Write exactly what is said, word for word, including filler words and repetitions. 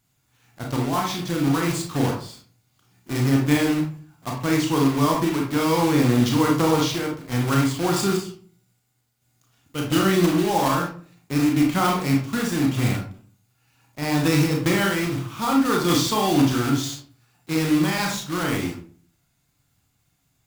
At the Washington Race Course, it had been a place where the wealthy would go and enjoy fellowship and race horses. But during the war, it had become a prison camp. And they had buried hundreds of soldiers in mass graves.